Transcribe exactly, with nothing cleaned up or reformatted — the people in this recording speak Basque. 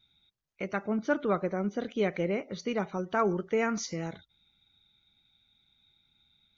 Eta kontzertuak eta antzerkiak ere ez dira falta urtean zehar.